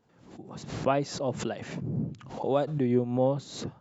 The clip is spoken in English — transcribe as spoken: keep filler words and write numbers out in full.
spice of life what do you most